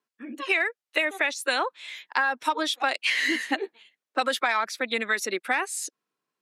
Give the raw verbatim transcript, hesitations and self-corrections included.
Here, they're fresh still. Uh, published by published by Oxford University Press.